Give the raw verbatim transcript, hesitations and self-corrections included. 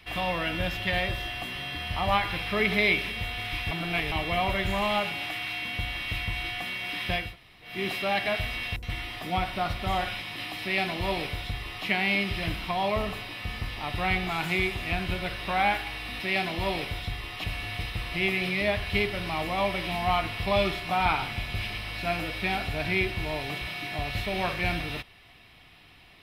Or in this case, I like to preheat. I'm going to make my welding rod. Take a few seconds. Once I start seeing a little change in color, I bring my heat into the crack, seeing a little heating it, keeping my welding rod close by so the, the heat will absorb into the